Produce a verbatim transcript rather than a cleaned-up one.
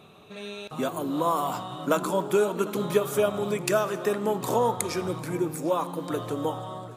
Ya Allah, la grandeur de ton bienfait à mon égard est tellement grand que je ne puis le voir complètement.